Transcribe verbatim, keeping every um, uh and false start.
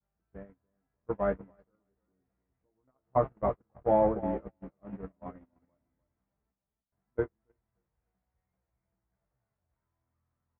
bank providing services, but we're not talking about the quality of the underlying. But